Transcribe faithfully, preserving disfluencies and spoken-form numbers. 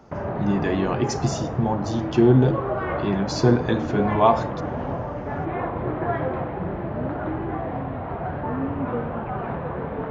Il est d'ailleurs explicitement dit qu'Eöl est le seul elfe noir qui...